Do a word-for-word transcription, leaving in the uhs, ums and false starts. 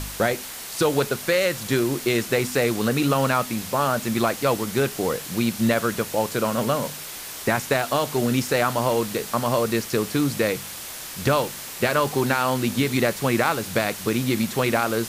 right? So what the feds do is they say, well, let me loan out these bonds and be like, yo, we're good for it. We've never defaulted on a loan. That's that uncle when he say, I'm gonna hold, I'm gonna hold this till Tuesday. Dope. That uncle not only give you that twenty dollars back, but he give you twenty dollars